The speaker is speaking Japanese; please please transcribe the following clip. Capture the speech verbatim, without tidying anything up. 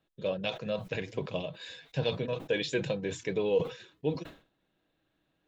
がなくなったりとか高くなったりしてたんですけど、僕